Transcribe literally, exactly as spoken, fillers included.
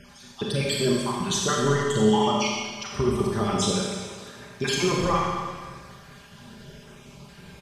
to take them from discovery to launch to proof of concept. This will